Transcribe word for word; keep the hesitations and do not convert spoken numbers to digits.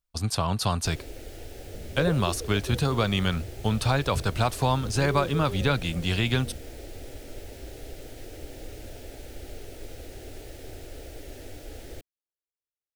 zweitausendzweiundzwanzig. Elon Musk will Twitter übernehmen und teilt auf der Plattform selber immer wieder gegen die Regeln